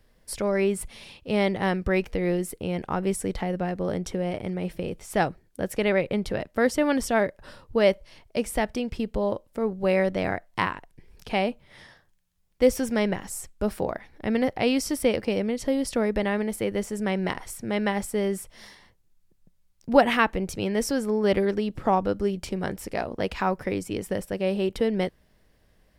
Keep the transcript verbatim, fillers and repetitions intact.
stories and um, breakthroughs, and obviously tie the Bible into it and my faith. So let's get it right into it. First, I want to start with accepting people for where they are at. Okay. This was my mess before. I'm going to, I used to say, okay, I'm going to tell you a story, but now I'm going to say, this is my mess. My mess is what happened to me. And this was literally probably two months ago. Like, how crazy is this? Like, I hate to admit